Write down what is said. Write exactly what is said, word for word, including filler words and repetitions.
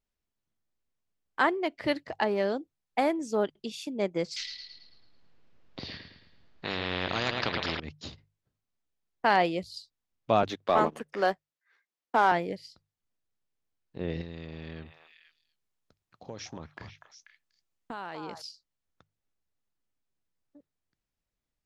Anne kırk ayağın en zor işi nedir? Ee, ayakkabı giymek. Hayır. Bağcık bağlamak. Mantıklı. Hayır. Ee, koşmak. Hayır.